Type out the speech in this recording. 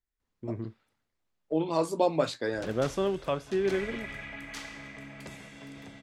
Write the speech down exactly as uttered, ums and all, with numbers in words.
Hı hı. Onun hazzı bambaşka yani. E ben sana bu tavsiyeyi verebilirim.